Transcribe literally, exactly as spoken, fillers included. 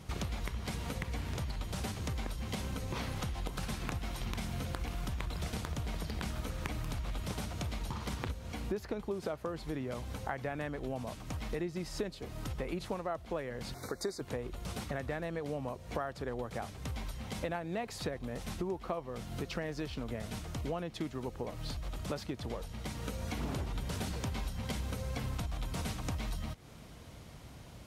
This concludes our first video, our dynamic warm-up. It is essential that each one of our players participate in a dynamic warm-up prior to their workout. In our next segment, we will cover the transitional game, one and two dribble pull-ups. Let's get to work.